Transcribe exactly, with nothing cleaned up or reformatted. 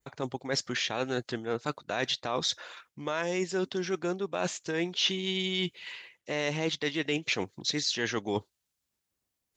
que tá um pouco mais puxado, né? Terminando a faculdade e tal. Mas eu tô jogando bastante é, Red Dead Redemption. Não sei se você já jogou.